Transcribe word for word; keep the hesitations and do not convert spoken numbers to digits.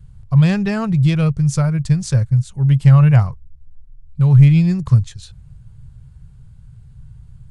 A man down to get up inside of ten seconds or be counted out. No hitting in the clinches.